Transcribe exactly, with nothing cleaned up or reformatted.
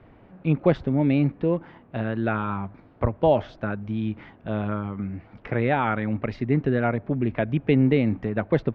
In questo momento eh, la proposta di eh, creare un Presidente della Repubblica dipendente da questo